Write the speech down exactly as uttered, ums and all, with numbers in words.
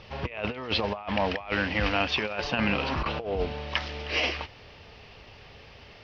Yeah, there was a lot more water in here when I was here last time, and it was cold.